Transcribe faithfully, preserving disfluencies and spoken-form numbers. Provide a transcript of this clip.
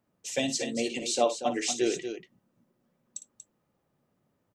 fence and made himself understood.